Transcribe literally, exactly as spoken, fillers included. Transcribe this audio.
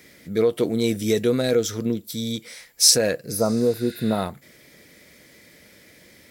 Bylo to u něj vědomé rozhodnutí se zaměřit na